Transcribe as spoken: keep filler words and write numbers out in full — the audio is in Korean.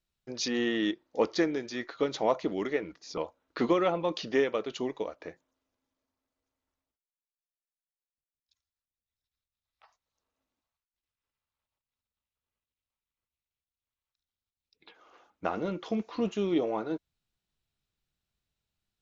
지 어쨌는지 그건 정확히 모르겠어. 그거를 한번 기대해봐도 좋을 것 같아. 나는 톰 크루즈 영화는